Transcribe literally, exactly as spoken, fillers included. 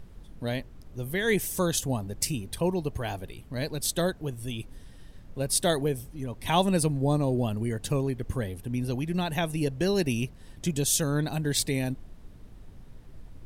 right? The very first one, the T, total depravity, right? Let's start with the, let's start with, you know, Calvinism one oh one. We are totally depraved. It means that we do not have the ability to discern, understand,